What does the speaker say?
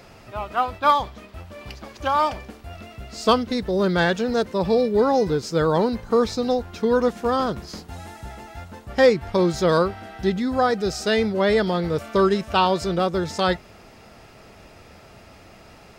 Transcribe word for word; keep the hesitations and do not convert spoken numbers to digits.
No, no, don't! Don't! Some people imagine that the whole world is their own personal Tour de France. Hey, poser, did you ride the same way among the thirty thousand other cyclists?